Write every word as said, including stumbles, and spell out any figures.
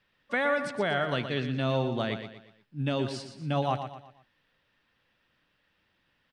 fair and square. Like there's no like no no.